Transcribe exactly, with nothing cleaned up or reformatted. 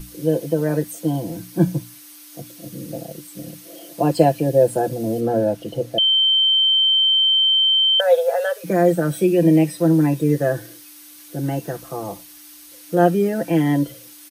the, the rabbit's name. I can't remember his name. Watch after this. I'm going to remember after take that. Alrighty, I love you guys. I'll see you in the next one when I do the, the makeup haul. Love you, and